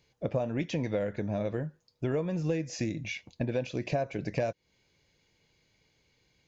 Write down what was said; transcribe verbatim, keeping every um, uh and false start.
Upon reaching Avaricum, however, the Romans laid siege and eventually captured the capital.